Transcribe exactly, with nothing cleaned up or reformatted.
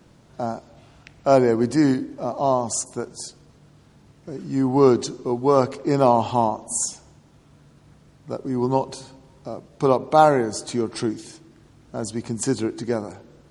uh, earlier, we do uh, ask that, that you would uh, work in our hearts, that we will not uh, put up barriers to your truth as we consider it together,